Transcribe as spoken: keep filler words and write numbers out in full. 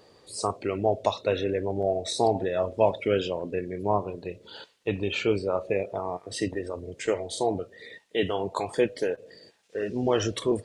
simplement partager les moments ensemble et avoir, tu vois, genre des mémoires et des, et des choses à faire, à- c'est des aventures ensemble. Et donc, en fait, euh, moi, je trouve